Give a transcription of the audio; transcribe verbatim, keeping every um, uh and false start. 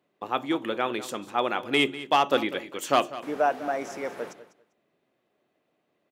महाभियोग लगाउने सम्भावना भने पातली रहेको छ। विवादमा आइसकेपछि